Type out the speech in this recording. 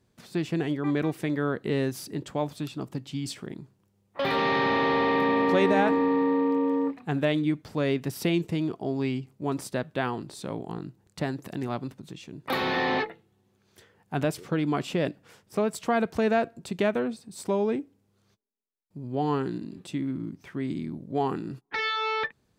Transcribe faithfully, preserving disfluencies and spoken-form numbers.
position and your middle finger is in twelfth position of the G string. Play that, and then you play the same thing, only one step down, so on tenth and eleventh position. And that's pretty much it. So let's try to play that together slowly. One, two, three, one.